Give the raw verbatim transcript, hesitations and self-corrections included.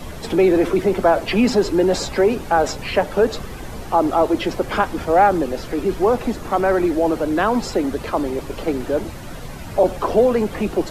It's to me that if we think about Jesus' ministry as shepherd, um, uh, which is the pattern for our ministry, his work is primarily one of announcing the coming of the kingdom, of calling people to